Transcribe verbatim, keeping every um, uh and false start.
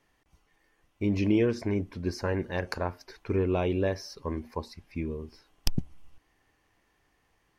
Engineers need to design aircraft to rely less on fossil fuels.